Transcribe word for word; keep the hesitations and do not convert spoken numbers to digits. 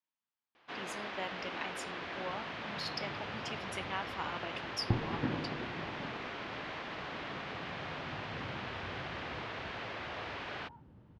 Diese werden dem einzelnen Ohr und der kognitiven Signalverarbeitung zugeordnet.